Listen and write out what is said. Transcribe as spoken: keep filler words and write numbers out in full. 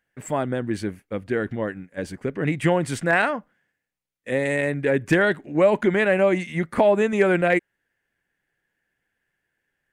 fond memories of, of Derek Martin as a Clipper, and he joins us now. And uh, Derek, welcome in. I know you, you called in the other night.